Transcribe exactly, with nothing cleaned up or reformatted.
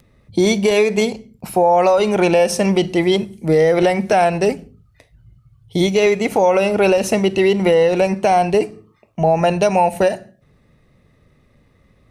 He gave the following relation between wavelength and he gave the following relation between wavelength and momentum of a